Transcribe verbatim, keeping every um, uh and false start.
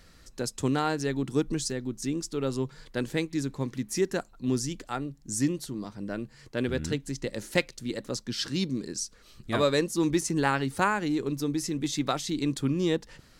das tonal sehr gut, rhythmisch sehr gut singst oder so, dann fängt diese komplizierte Musik an, Sinn zu machen. Dann, dann überträgt mhm. sich der Effekt, wie etwas geschrieben ist. Ja. Aber wenn es so ein bisschen Larifari und so ein bisschen Wischiwaschi intoniert,